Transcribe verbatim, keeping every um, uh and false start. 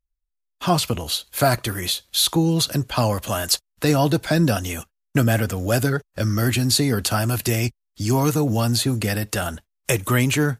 Hospitals, factories, schools, and power plants, they all depend on you. No matter the weather, emergency, or time of day, you're the ones who get it done. At Grainger,